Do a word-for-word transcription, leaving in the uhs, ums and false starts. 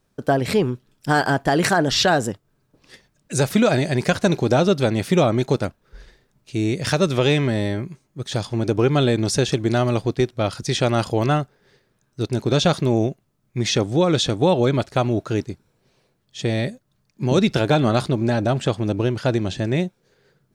התהליכים, התהליך האנשה הזה. זה אפילו, אני, אני אקח את הנקודה הזאת ואני אפילו אעמיק אותה. כי אחד הדברים, כשאנחנו מדברים על נושא של בינה מלאכותית בחצי שנה האחרונה, זאת נקודה שאנחנו משבוע לשבוע רואים עד כמה הוא קריטי. שמאוד התרגלנו, אנחנו בני אדם, כשאנחנו מדברים אחד עם השני,